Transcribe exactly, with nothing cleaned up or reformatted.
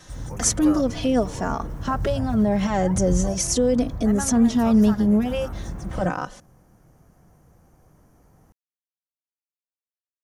A sprinkle of hail fell, hopping on their heads as they stood in the sunshine making ready to put off.